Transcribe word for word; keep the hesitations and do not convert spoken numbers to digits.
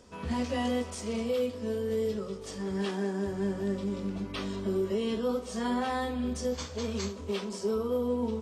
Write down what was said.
I gotta take a little time, a little time to think things over.